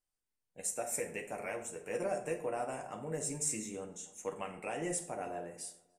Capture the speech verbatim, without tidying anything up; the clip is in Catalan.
Està fet de carreus de pedra decorada amb unes incisions, formant ratlles paral·leles.